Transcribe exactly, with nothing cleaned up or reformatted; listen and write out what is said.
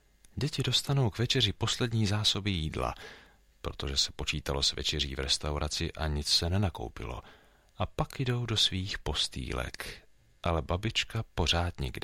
Děti dostanou k večeři poslední zásoby jídla, protože se počítalo s večeří v restauraci a nic se nenakoupilo. A pak jdou do svých postýlek, ale babička pořád nikde.